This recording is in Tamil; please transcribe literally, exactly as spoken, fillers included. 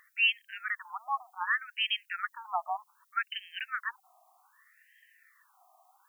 பின் அவரது முன்னோடி ஜலாலுதீனின் தமக்கல் மகன் மற்றும் மருமகன்